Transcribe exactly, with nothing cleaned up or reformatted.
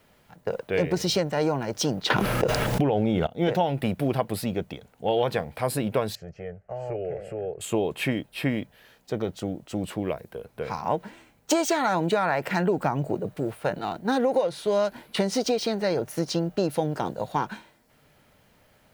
的，而不是现在用来进场的，不容易啦。因为通常底部它不是一个点，我我讲它是一段时间所、okay. 所所去去这个租租出来的。对，好，接下来我们就要来看陆港股的部分哦。那如果说全世界现在有资金避风港的话，